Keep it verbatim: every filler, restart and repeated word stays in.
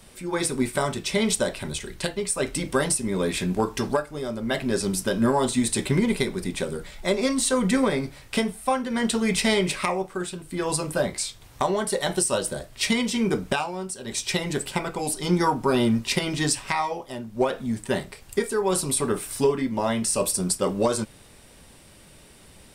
A few ways that we found to change that chemistry. Techniques like deep brain stimulation work directly on the mechanisms that neurons use to communicate with each other, and in so doing can fundamentally change how a person feels and thinks. I want to emphasize that. Changing the balance and exchange of chemicals in your brain changes how and what you think. If there was some sort of floaty mind substance that wasn't